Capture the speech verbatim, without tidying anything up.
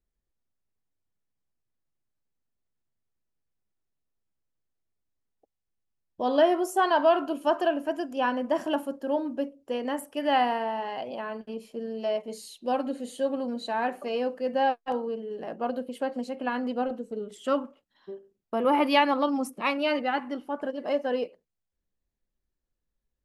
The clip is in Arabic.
والله بص، انا برضو الفتره اللي فاتت يعني داخله في ترومبة ناس كده، يعني في ال... في الش... برضو في الشغل ومش عارفه ايه وكده، وال... برضو في شويه مشاكل عندي برضو في الشغل. فالواحد يعني الله المستعان يعني بيعدي الفتره دي باي طريقه.